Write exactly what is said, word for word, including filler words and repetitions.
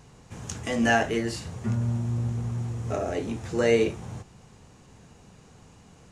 and that is uh, you play